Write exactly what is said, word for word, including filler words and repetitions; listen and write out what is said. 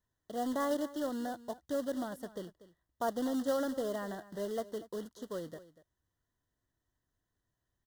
രണ്ടായിരത്തി ഒന്ന് ഒക്ടോബർ മാസത്തിൽ പതിനഞ്ചോളം പേരാണ് വെള്ളത്തിൽ ഒലിച്ചുപോയത്.